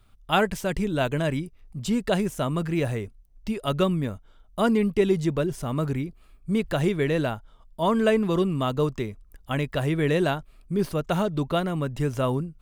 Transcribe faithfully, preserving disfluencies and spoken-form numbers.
आर्टसाठी लागणारी जी काही सामग्री आहे ती अगम्य अनइंटेलिजिबल सामग्री मी काही वेळेला ऑनलाईनवरून मागवते आणि काही वेळेला मी स्वतः दुकानामध्ये जाऊन